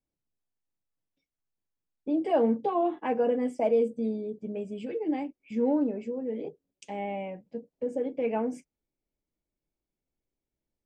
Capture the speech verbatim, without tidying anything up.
Então, tô agora nas férias de, de mês de junho, né? Junho, julho ali. É, tô pensando em pegar uns.